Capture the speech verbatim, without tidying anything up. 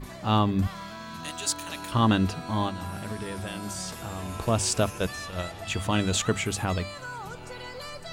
um, and just kind of comment on uh, everyday events, um, plus stuff that's, uh, that you'll find in the scriptures, how they